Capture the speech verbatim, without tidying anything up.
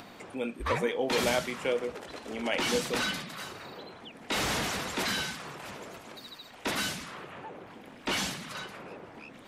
when because they overlap each other, and you might miss them.